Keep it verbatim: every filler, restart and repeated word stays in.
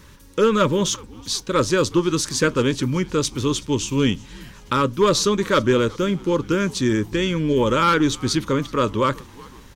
Ana, vamos trazer as dúvidas que certamente muitas pessoas possuem. A doação de cabelo é tão importante? Tem um horário especificamente para doar